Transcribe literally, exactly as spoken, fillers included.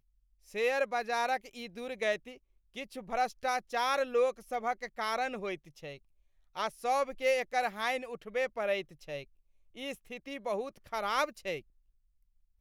Share बजारक ई दुर्गति किछु भ्रष्टाचार लोकसभक कारण होइत छैक आ सभकेँ एकर हानि उठबय पड़ैत छैक। ई स्थिति बहुत खराब छैक।